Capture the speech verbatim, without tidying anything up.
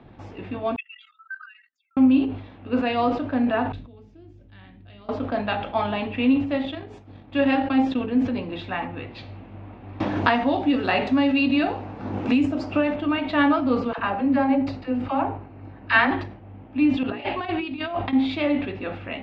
if you want to get from me, because I also conduct courses and I also conduct online training sessions to help my students in English language. I hope you liked my video. Please subscribe to my channel, those who haven't done it till far, and please do like my video and share it with your friends.